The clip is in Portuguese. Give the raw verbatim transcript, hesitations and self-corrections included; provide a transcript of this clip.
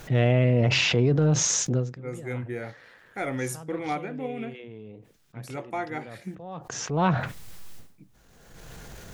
É, é cheio das, das Das gambiarra. gambiarra. Cara, mas por Sabe um lado é bom, né? aquele, Não precisa aquele pagar. Durafox lá?